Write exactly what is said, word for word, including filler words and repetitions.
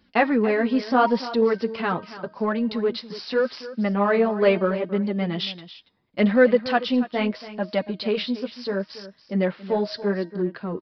Everywhere he saw the steward's accounts, according to which the serfs' manorial labor had been diminished, and heard the touching thanks of deputations of serfs in their full-skirted blue coats.